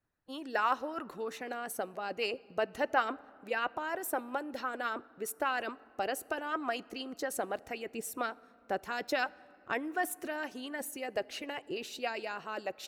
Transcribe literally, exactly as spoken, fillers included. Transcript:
लाहोर् घोषणा संवादे बद्धतां, व्यापारसम्बन्धानां विस्तारं, परस्परां मैत्रीं च समर्थयति स्म, तथा च अण्वस्त्रहीनस्य दक्षिण एष्यायाः लक्ष्यं